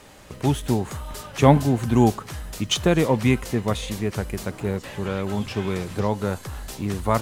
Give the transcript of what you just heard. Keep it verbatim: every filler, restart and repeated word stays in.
upustów, ciągów dróg i cztery obiekty właściwie takie, takie, które łączyły drogę i warto